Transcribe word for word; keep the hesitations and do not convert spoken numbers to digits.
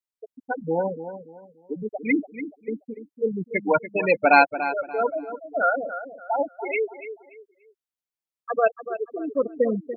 Tá bom. Eu nem sei se ele chegou a celebrar. Tá ok. Agora, agora, isso é importante.